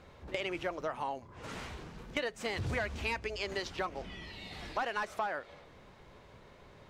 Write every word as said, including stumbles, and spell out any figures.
The enemy jungle, they're home. Get a tent. We are camping in this jungle. Light a nice fire.